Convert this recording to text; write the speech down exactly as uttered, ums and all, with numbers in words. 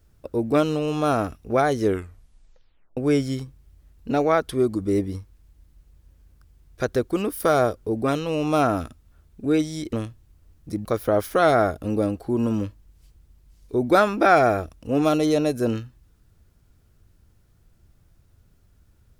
oguanum a wɔayer, wɔeyi na wɔatow egu beebi. Pataku no fa oguanum a wɔeyi no dze kɔfrafra nguankuw no mu. Oguamba a nwoma no yɛ ne dzen.